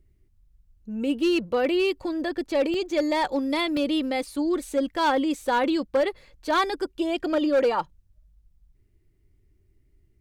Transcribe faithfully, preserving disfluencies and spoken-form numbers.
मिगी बड़ी खुंधक चढ़ी जेल्लै उ'न्नै मेरी मैसूर सिल्का आह्‌ली साड़ी उप्पर चानक केक मली ओड़ेआ।